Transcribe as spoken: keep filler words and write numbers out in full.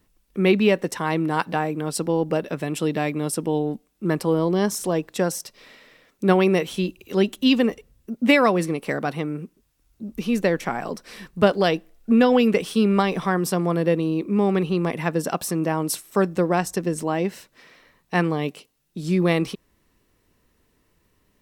maybe at the time not diagnosable, but eventually diagnosable mental illness. Like just knowing that he, like even, they're always going to care about him. He's their child. But like knowing that he might harm someone at any moment, he might have his ups and downs for the rest of his life. And like you and he.